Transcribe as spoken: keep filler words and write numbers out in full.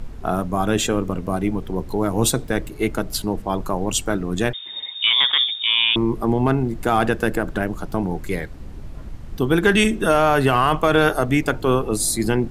बारिश और बर्फबारी मुतवक्को है। हो सकता है कि एक आध स्नोफॉल का और स्पेल हो जाए। अमूमन कहा जाता है कि अब टाइम ख़त्म हो गया है। तो बिल्कुल जी यहाँ पर अभी तक तो सीज़न